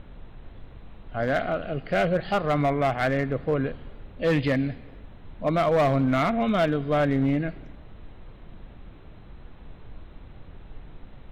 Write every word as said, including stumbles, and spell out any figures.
هذا الكافر حرم الله عليه دخول الجنة ومأواه النار وما للظالمين